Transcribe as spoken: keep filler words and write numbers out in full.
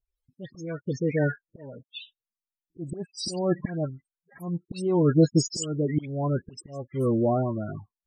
especially after the big ass push. Did this story kind of come to you, or is this a story that you wanted to tell for a while now?